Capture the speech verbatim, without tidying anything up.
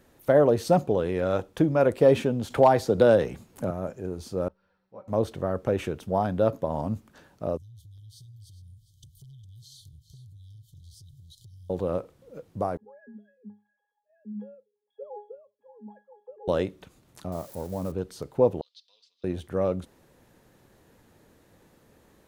Fairly simply, uh, two medications twice a day uh, is uh, what most of our patients wind up on. Uh, uh, by late uh, or one of its equivalents, these drugs